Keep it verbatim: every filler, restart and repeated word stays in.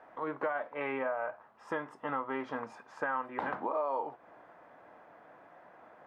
we've got a uh, Synth Innovations sound unit. Whoa!